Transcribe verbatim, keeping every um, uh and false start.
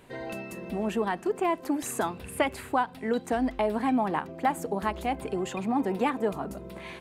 Bonjour à toutes et à tous. Cette fois, l'automne est vraiment là. Place aux raclettes et aux changements de garde-robe.